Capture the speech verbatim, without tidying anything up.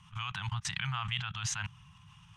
wird im Prinzip immer wieder durch sein